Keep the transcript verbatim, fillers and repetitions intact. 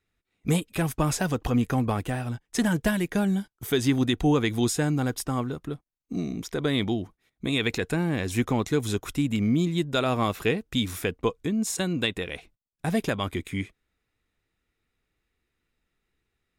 Mais quand vous pensez à votre premier compte bancaire, tu sais, dans le temps à l'école, là, vous faisiez vos dépôts avec vos scènes dans la petite enveloppe. Là. Hum, c'était bien beau. Mais avec le temps, ce vieux compte-là vous a coûté des milliers de dollars en frais, puis vous ne faites pas une scène d'intérêt. Avec la banque Q,